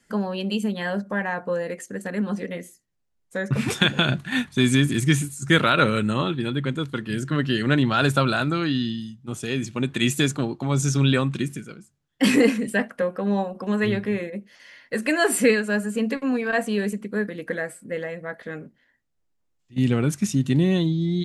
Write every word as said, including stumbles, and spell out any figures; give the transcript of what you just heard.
como bien diseñados para poder expresar emociones. ¿Sabes cómo? Sí, sí, sí, es que es que es raro, ¿no? Al final de cuentas, porque es como que un animal está hablando y no sé, si se pone triste, es como, ¿cómo haces un león triste, ¿sabes? Exacto, como, como sé yo Ujú. que... Es que no sé, o sea, se siente muy vacío ese tipo de películas de live action. Y la verdad es que sí, tiene ahí